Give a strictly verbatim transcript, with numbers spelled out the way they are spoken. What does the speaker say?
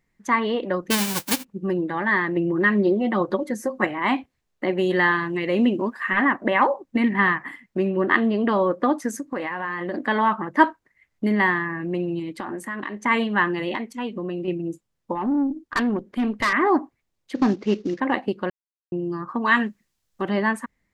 Chay ấy, đầu tiên mục đích của mình đó là mình muốn ăn những cái đồ tốt cho sức khỏe ấy. Tại vì là ngày đấy mình cũng khá là béo nên là mình muốn ăn những đồ tốt cho sức khỏe và lượng calo của nó thấp. Nên là mình chọn sang ăn chay, và ngày đấy ăn chay của mình thì mình có ăn một thêm cá thôi. Chứ còn thịt, các loại thịt còn lại mình không ăn. Một thời gian sau